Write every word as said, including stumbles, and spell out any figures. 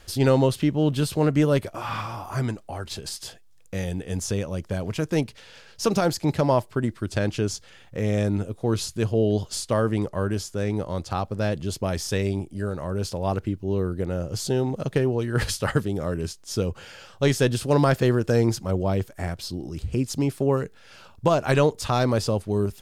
You know, most people just want to be like, ah, oh, I'm an artist and, and say it like that, which I think sometimes can come off pretty pretentious. And of course, the whole starving artist thing on top of that, just by saying you're an artist, a lot of people are going to assume, okay, well, you're a starving artist. So like I said, just one of my favorite things. My wife absolutely hates me for it, but I don't tie my self-worth